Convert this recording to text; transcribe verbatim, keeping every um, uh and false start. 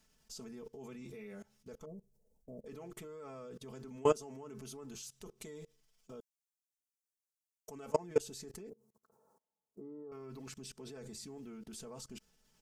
ça veut dire over the air, d'accord? Et donc, euh, il y aurait de moins en moins le besoin de stocker euh, qu'on a vendu à la société. Et euh, donc, je me suis posé la question de, de savoir ce que